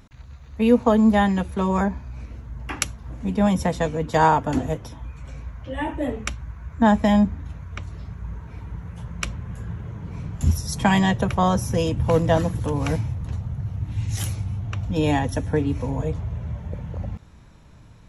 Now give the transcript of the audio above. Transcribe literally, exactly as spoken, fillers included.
Are you holding down the floor? You're doing such a good job of it. What happened? Nothing. Just try not to fall asleep, holding down the floor. Yeah, it's a pretty boy.